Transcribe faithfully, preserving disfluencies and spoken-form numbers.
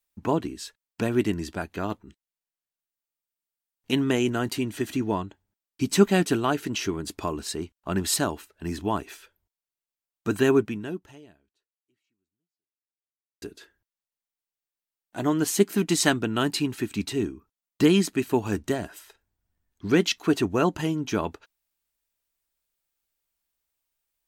bodies buried in his back garden. In May nineteen fifty-one, he took out a life insurance policy on himself and his wife, but there would be no payout. And on the sixth of December nineteen fifty-two, days before her death, Reg quit a well-paying job